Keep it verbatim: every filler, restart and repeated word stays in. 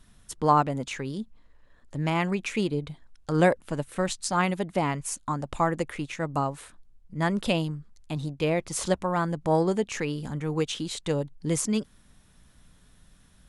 blob in the tree. The man retreated, alert for the first sign of advance on the part of the creature above. None came, and he dared to slip around the bole of the tree under which he stood, listening